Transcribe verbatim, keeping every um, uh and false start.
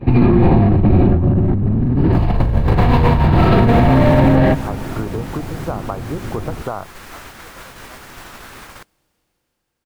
Hãy gửi đến quý khán giả bài viết của tác giả